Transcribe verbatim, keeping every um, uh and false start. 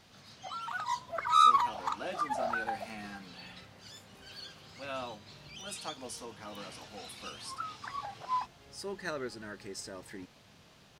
Soul Calibur Legends, on the other hand, well, let's talk about Soul Calibur as a whole first. Soul Calibur is an arcade-style three D